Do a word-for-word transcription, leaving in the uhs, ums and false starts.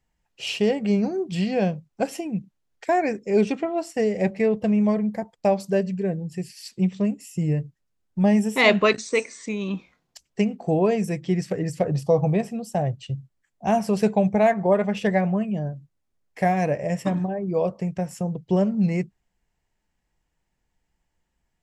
Chega em um dia. Assim, cara, eu juro pra você, é porque eu também moro em capital, cidade grande, não sei se isso influencia. Mas, É, assim, pode ser que sim. tem coisa que eles, fa- eles, fa- eles colocam bem assim no site. Ah, se você comprar agora, vai chegar amanhã. Cara, essa é a maior tentação do planeta.